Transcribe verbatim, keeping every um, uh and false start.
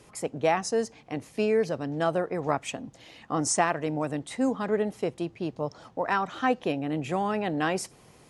toxic gases and fears of another eruption. On Saturday, more than two hundred fifty people were out hiking and enjoying a nice